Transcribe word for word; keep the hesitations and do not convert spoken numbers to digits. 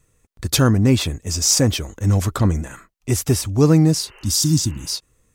Determination is essential in overcoming them. It's this willingness, decisiveness,